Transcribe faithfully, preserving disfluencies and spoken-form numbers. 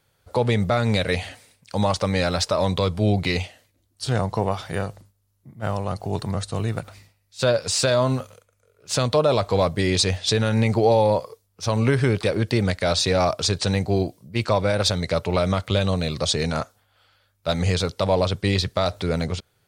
kovin bangeri omasta mielestä on toi Boogie. Se on kova ja me ollaan kuultu myös tuo livenä. Se, se, on, se on todella kova biisi. Siinä on niinku oo, se on lyhyt ja ytimekäs ja sitten se niinku vika verse, mikä tulee McLennonilta siinä, tai mihin se tavallaan se biisi päättyy ennen kuin